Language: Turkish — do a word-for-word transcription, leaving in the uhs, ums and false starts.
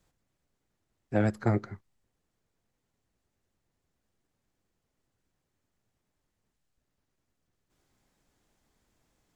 Evet kanka.